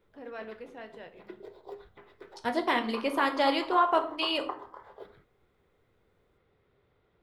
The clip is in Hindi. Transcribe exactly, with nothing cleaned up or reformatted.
घर वालों के साथ जा रही हूँ। अच्छा, फैमिली के साथ जा रही हो तो आप अपनी